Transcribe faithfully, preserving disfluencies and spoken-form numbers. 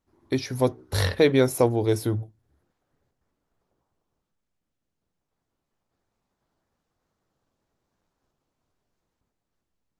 et tu vas très bien savourer ce goût.